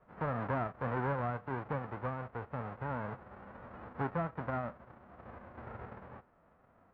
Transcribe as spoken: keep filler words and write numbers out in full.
firmed up, and he realized he was going to be gone for some time. We talked about